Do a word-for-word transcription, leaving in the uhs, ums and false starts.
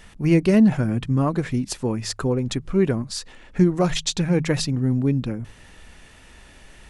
We again heard Marguerite's voice calling to Prudence, who rushed to her dressing-room window.